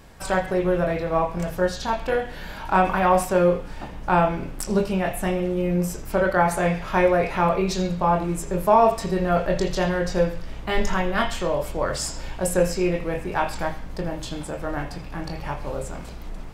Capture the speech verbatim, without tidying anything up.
Abstract labor that I developed in the first chapter. Um, I also, um, looking at Tseng and Yoon's photographs, I highlight how Asian bodies evolved to denote a degenerative, anti-natural force associated with the abstract dimensions of romantic anti-capitalism.